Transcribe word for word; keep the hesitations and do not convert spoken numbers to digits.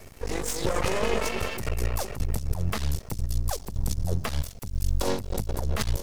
It's your boy.